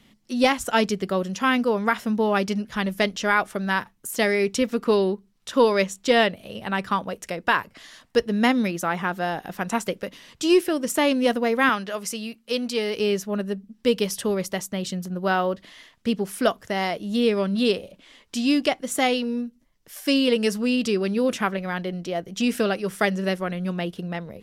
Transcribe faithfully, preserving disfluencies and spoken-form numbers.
yes, I did the Golden Triangle and Ranthambore. I didn't kind of venture out from that stereotypical tourist journey, and I can't wait to go back. But the memories I have are, are fantastic. But do you feel the same the other way around? Obviously, you, India is one of the biggest tourist destinations in the world. People flock there year on year. Do you get the same feeling as we do when you're traveling around India? Do you feel like you're friends with everyone and you're making memories?